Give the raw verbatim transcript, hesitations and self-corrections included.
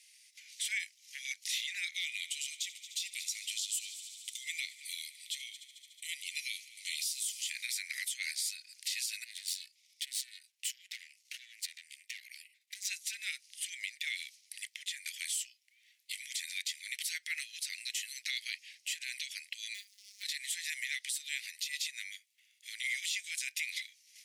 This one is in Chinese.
所以我提那个案呢，就是说基基本上就是说，国民党啊，就因为你那个每一次出现，但是拿出来是，其实呢就是就是阻挡柯文哲的民调了。但是真的做民调，你不见得会输。以目前这个情况，你不是还办了五场那个群众大会，去的人都很多吗？而且你最近的民调不是都很接近的吗？哦，你游戏规则定好。